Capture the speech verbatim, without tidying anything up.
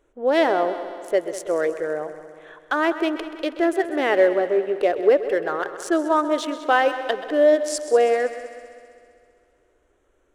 "Well," said the Story Girl, "I think it doesn't matter whether you get whipped or not, so long as you fight a good, square